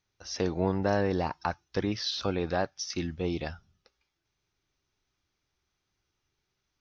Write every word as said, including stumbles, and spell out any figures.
Segunda de la actriz Soledad Silveira.